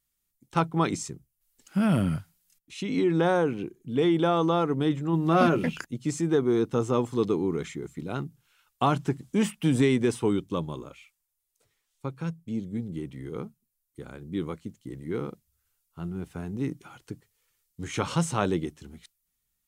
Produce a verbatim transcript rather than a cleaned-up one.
takma isim. Ha. Şiirler, Leylalar, Mecnunlar ikisi de böyle tasavvufla da uğraşıyor filan. Artık üst düzeyde soyutlamalar. Fakat bir gün geliyor, yani bir vakit geliyor, hanımefendi artık müşahhas hale getirmek.